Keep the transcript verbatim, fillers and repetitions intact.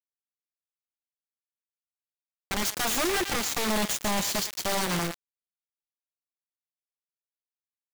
Расскажи мне про Солнечную систему.